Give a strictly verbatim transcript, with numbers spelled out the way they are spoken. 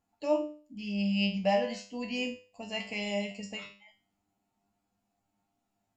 Tu di, di bello, di studi, cos'è che, che stai...